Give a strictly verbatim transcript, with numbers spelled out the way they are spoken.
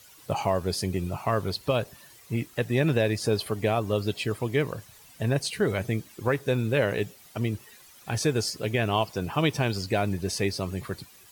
the harvest and getting the harvest. But he, at the end of that, he says, for God loves a cheerful giver. And that's true. I think right then and there, it, I mean, I say this again often, how many times does God need to say something for,